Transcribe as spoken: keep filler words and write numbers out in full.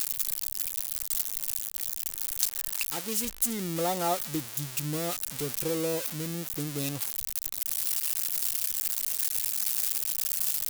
Aku sih tim melangau begigma dotrolo menu pengpeng.